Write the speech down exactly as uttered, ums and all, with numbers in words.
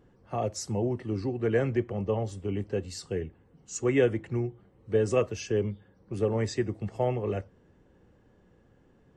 Ha'atzmaut, le jour de l'indépendance de l'État d'Israël. Soyez avec nous, Be'ezrat Hashem, nous allons essayer de comprendre la